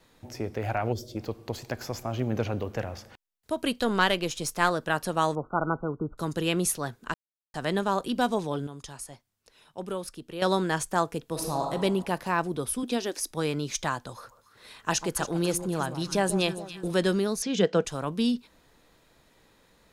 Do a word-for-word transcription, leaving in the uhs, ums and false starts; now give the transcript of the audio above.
tej hravosti, to, to si tak sa snažíme držať doteraz. Popri tom Marek ešte stále pracoval vo farmaceutickom priemysle a sa venoval iba vo voľnom čase. Obrovský prielom nastal, keď poslal Ebenika kávu do súťaže v Spojených štátoch. Až keď sa umiestnila víťazne, uvedomil si, že to, čo robí,